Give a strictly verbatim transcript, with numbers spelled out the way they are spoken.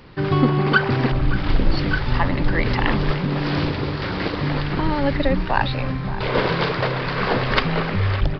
She's having a great time. Oh, look at her splashing.